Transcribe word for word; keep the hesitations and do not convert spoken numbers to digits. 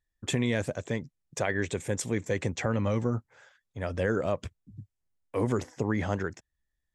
opportunity. I, th- I think Tigers defensively, if they can turn them over, you know, they're up over three hundred